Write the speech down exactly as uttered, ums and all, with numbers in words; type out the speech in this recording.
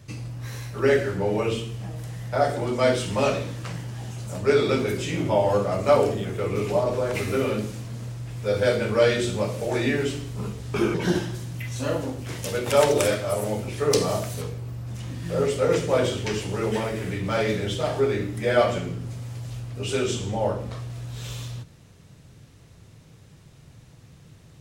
Director, boys, how can we make some money? I'm really looking at you hard, I know, because there's a lot of things we're doing that haven't been raised in, what, forty years? Several. I've been told that, I don't know if it's true or not, but there's, there's places where some real money can be made, and it's not really gouging the citizens of Martin.